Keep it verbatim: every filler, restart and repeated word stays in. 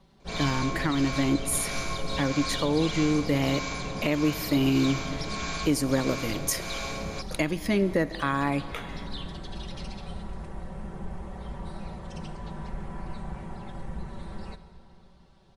Um, current events. I already told you that everything is relevant. Everything that I